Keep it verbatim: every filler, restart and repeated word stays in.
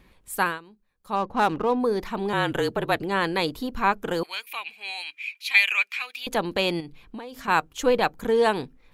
สามขอความร่วมมือทำงานหรือปฏิบัติงานในที่พักหรือ work from home ใช้รถเท่าที่จำเป็นไม่ขับช่วยดับเครื่อง